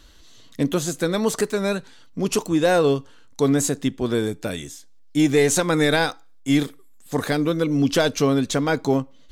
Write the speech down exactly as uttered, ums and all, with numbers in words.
Entonces tenemos que tener mucho cuidado con ese tipo de detalles. Y de esa manera ir forjando en el muchacho, en el chamaco,